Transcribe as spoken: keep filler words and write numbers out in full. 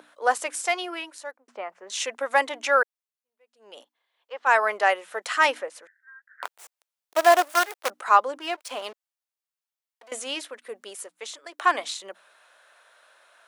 lest extenuating circumstances should prevent a jury from convicting me if I were indicted for typhus, or but that a verdict would probably be obtained, a disease which could be sufficiently punished in a